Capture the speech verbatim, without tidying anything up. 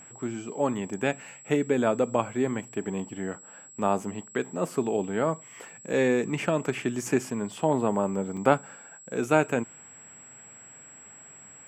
bin dokuz yüz on yedi'de Heybeliada Bahriye Mektebi'ne giriyor Nazım Hikmet. Nasıl oluyor? E, Nişantaşı Lisesi'nin son zamanlarında e, zaten